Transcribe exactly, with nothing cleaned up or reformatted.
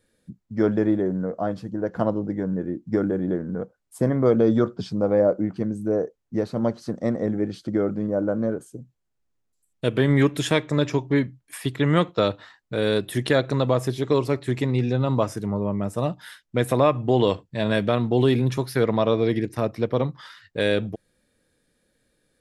gölleriyle ünlü. Aynı şekilde Kanada'da gölleri, gölleriyle ünlü. Senin böyle yurt dışında veya ülkemizde yaşamak için en elverişli gördüğün yerler neresi? Ya benim yurt dışı hakkında çok bir fikrim yok da e, Türkiye hakkında bahsedecek olursak Türkiye'nin illerinden bahsedeyim o zaman ben sana. Mesela Bolu. Yani ben Bolu ilini çok seviyorum. Arada da gidip tatil yaparım. E,